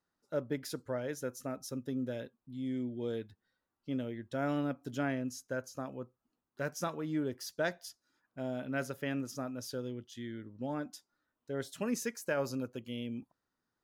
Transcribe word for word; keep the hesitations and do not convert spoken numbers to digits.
a big surprise. That's not something that you would, you know, you're dialing up the Giants. That's not what, that's not what you would expect. Uh, and as a fan, that's not necessarily what you'd want. There was twenty-six thousand at the game.